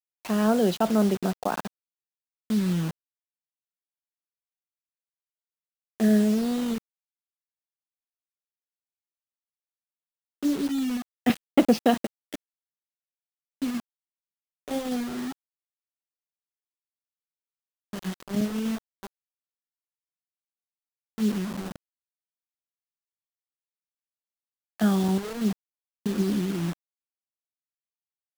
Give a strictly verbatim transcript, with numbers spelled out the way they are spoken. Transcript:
เช้าหรือชอบนอนดึกมากกว่า อืม อืม อืม ๆ ใช่ อืม อืม อืม อืม ๆ อ๋อ อืม ๆ ๆ